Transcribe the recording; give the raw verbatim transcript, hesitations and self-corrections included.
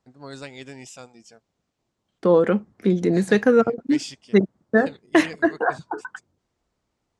dedim. O yüzden yedi Nisan diyeceğim. Doğru. Bildiniz ve kazandınız. beş iki. Neyse. Hem iyi,